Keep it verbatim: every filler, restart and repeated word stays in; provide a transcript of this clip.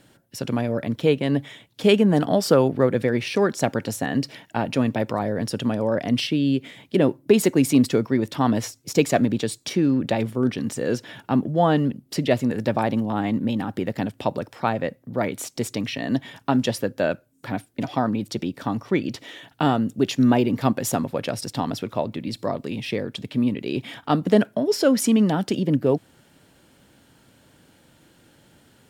Sotomayor and Kagan. Kagan then also wrote a very short separate dissent, uh, joined by Breyer and Sotomayor, and she, you know, basically seems to agree with Thomas, stakes out maybe just two divergences. Um, one, suggesting that the dividing line may not be the kind of public-private rights distinction, um, just that the kind of, you know, harm needs to be concrete, um, which might encompass some of what Justice Thomas would call duties broadly shared to the community. Um, but then also seeming not to even go